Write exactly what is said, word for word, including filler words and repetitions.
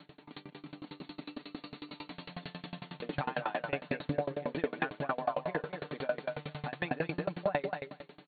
in China, I think there's more we can do, and that's why we're all here, because I think this is in place